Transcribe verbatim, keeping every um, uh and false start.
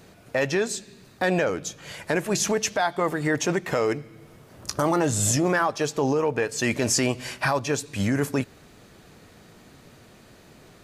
edges and nodes. And if we switch back over here to the code, I'm going to zoom out just a little bit so you can see how just beautifully